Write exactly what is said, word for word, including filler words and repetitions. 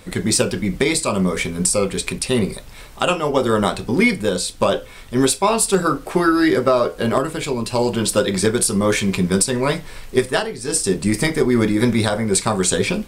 It could be said to be based on emotion instead of just containing it. I don't know whether or not to believe this, but in response to her query about an artificial intelligence that exhibits emotion convincingly, if that existed, do you think that we would even be having this conversation?